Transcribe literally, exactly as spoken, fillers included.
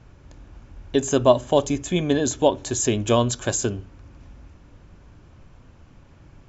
It's about forty three minutes' walk to Saint John's Crescent.